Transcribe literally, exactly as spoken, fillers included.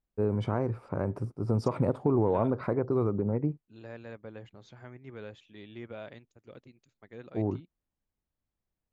مش عارف انت تنصحني ادخل لا، وعندك حاجه تقدر تقدمها لي؟ لا، لا، بلاش نصيحة مني، بلاش. ليه, ليه بقى؟ انت دلوقتي انت في مجال الاي قول. تي.